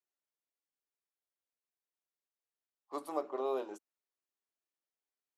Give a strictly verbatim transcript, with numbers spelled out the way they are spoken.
Justo me acuerdo del